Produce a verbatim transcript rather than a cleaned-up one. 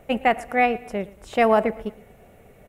I think that's great to show other people